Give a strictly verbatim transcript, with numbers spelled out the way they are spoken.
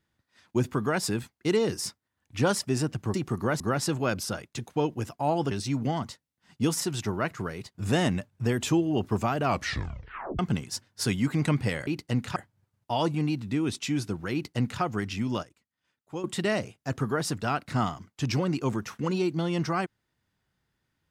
With Progressive, it is. Just visit the Progressive website to quote with all the you want. You'll see Progressive's direct rate, then their tool will provide options companies so you can compare rate and cover. All you need to do is choose the rate and coverage you like. Quote today at Progressive dot com to join the over twenty-eight million drivers.